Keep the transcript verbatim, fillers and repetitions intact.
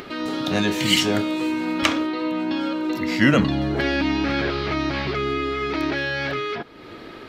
And if he's there, you shoot him.